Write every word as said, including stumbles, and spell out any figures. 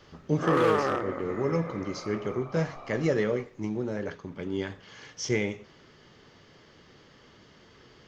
Un fondo de desarrollo de vuelos con dieciocho rutas que a día de hoy ninguna de las compañías se